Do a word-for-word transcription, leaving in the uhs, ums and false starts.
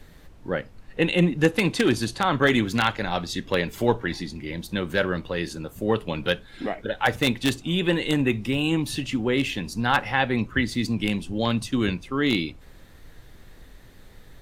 Right. And and the thing, too, is this Tom Brady was not going to obviously play in four preseason games. No veteran plays in the fourth one. But, right. but I think just even in the game situations, not having preseason games one, two, and three,